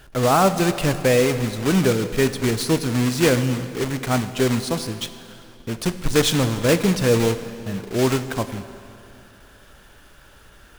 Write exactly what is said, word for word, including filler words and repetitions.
Arrived at a cafe whose window appeared to be a sort of museum with every kind of German sausage, they took possession of a vacant table and ordered coffee.